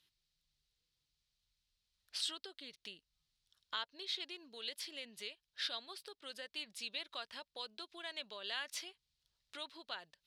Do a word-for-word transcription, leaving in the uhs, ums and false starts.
শ্রুতকীর্তি, আপনি সেদিন বলেছিলেন যে সমস্ত প্রজাতির জীবের কথা পদ্মপুরাণে বলা আছে। প্রভুপাদ।